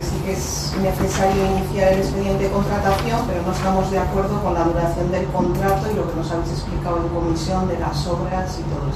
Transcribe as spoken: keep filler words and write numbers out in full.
Sí que es necesario iniciar el expediente de contratación, pero no estamos de acuerdo con la duración del contrato y lo que nos habéis explicado en comisión de las obras y todo eso.